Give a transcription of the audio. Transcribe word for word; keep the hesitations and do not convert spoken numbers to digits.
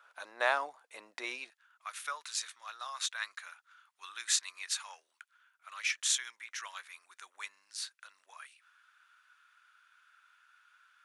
And now, indeed, I felt as if my last anchor were loosening its hold, and I should soon be driving with the winds and waves.